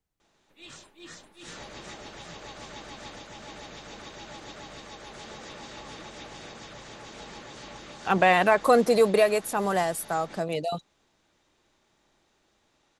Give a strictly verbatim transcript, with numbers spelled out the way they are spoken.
Vabbè, racconti di ubriachezza molesta, ho capito.